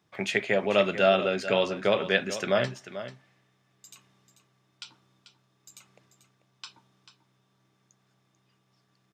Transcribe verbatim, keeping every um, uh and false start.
I can check out what other data those guys have got about this domain.